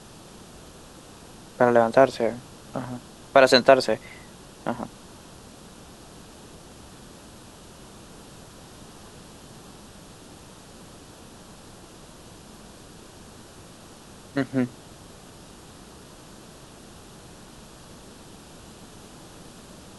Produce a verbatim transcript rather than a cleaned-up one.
Para levantarse. Ajá. Para sentarse. Ajá. Ujú.